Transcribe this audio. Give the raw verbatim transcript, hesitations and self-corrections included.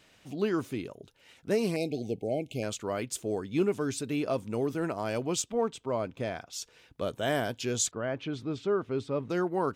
Learfield. They handle the broadcast rights for University of Northern Iowa sports broadcasts, but that just scratches the surface of their work